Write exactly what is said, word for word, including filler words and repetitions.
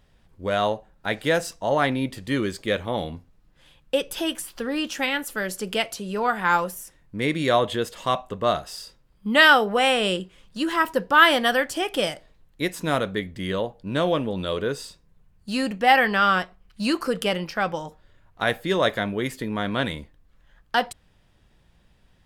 Well, I guess all I need to do is get home. It takes three transfers to get to your house. Maybe I'll just hop the bus. No way! You have to buy another ticket. It's not a big deal. No one will notice. You'd better not. You could get in trouble. I feel like I'm wasting my money. A